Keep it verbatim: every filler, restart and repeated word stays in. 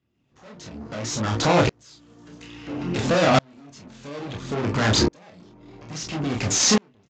protein based on our targets. If they are only eating thirty to forty grams a day, this can be a considerably